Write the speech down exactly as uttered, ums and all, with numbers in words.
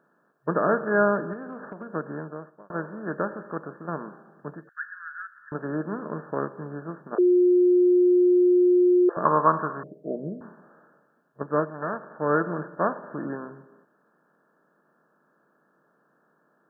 Und als er Jesus vorübergehen sah, sprach er, siehe, das ist Gottes Lamm. Und die zwei Jünger hörten ihn reden und folgten Jesus nach. Er aber wandte sich um und sah sie nachfolgen und sprach zu ihnen: